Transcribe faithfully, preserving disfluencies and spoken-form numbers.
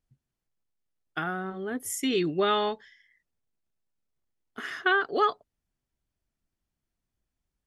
Uh, let's see. Well, huh, well,